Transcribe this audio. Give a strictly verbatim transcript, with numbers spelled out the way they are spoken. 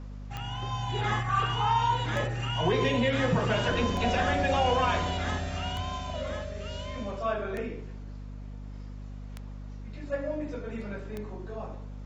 We can hear you, Professor. Is, is everything all right? What I believe. Because they want me to believe in a thing called God.